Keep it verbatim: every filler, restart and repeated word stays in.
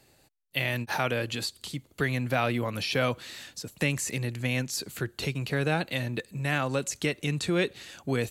and how to just keep bringing value on the show. So thanks in advance for taking care of that. And now let's get into it with